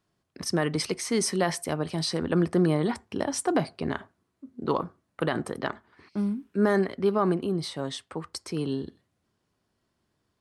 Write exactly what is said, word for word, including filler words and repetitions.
som hade dyslexi så läste jag väl kanske de lite mer lättlästa böckerna då på den tiden. Mm. Men det var min inkörsport till